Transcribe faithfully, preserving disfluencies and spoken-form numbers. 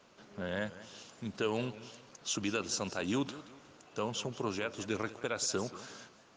né? Então, subida da Santa Hilda. Então, são projetos de recuperação